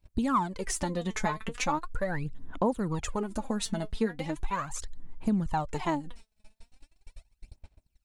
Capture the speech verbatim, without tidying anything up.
Beyond extended a tract of chalk prairie, over which one of the horsemen appeared to have passed, him without the head.